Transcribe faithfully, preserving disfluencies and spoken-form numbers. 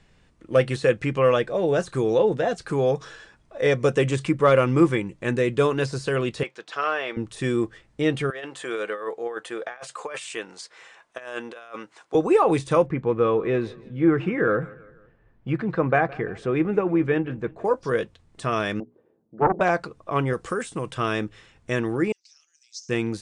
like you said, people are like, oh, that's cool. Oh, that's cool. Uh, but they just keep right on moving, and they don't necessarily take the time to enter into it or, or to ask questions. And um, what we always tell people, though, is you're here, you can come back here. So even though we've ended the corporate time, go back on your personal time and re-encounter these things